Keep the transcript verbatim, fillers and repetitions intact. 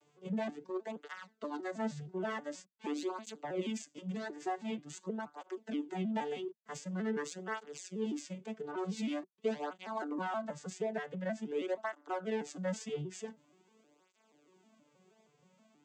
E deve contemplar todas as seguradas, regiões do país e grandes eventos como a COP trinta em Belém, a Semana Nacional de Ciência e Tecnologia e a reunião anual da Sociedade Brasileira para o Progresso da Ciência.